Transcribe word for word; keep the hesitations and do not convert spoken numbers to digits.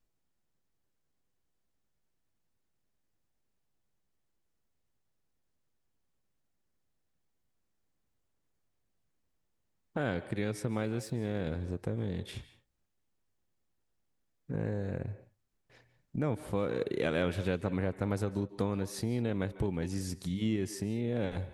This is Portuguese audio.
É, criança mais assim, é, exatamente. É. Não, fo- ela ela já, já tá, já tá mais adultona assim, né? Mas, pô, mais esguia, assim, é.